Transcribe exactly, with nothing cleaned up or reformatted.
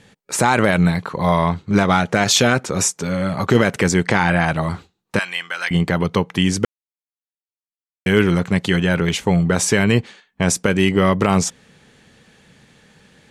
Sarvernek a leváltását, azt a következő kárára tenném be leginkább a top tízbe. Örülök neki, hogy erről is fogunk beszélni, ez pedig a Brunson